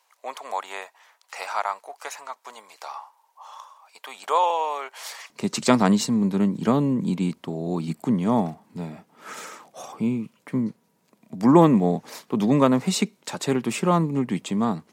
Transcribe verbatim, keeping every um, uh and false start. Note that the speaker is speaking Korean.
온통 머리에 대하랑 꽃게 생각뿐입니다. 또 이럴 직장 다니시는 분들은 이런 일이 또 있군요. 네, 어, 이 좀 물론 뭐 또 누군가는 회식 자체를 또 싫어하는 분들도 있지만